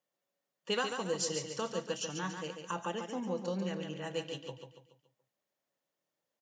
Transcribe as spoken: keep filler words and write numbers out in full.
Debajo del selector de personaje aparece un botón de habilidad de equipo.